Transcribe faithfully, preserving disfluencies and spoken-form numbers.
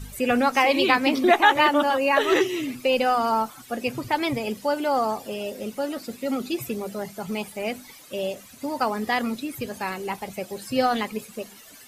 decirlo no académicamente sí, claro. hablando, digamos, pero porque justamente el pueblo eh, el pueblo sufrió muchísimo todos estos meses, eh, tuvo que aguantar muchísimo, o sea, la persecución, la crisis